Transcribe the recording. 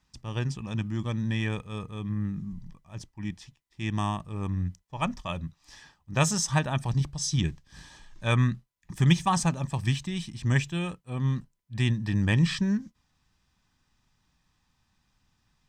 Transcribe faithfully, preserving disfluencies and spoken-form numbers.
Transparenz und eine Bürgernähe äh, ähm, als Politikthema ähm, vorantreiben. Und das ist halt einfach nicht passiert. Ähm, für mich war es halt einfach wichtig, ich möchte ähm, den, den Menschen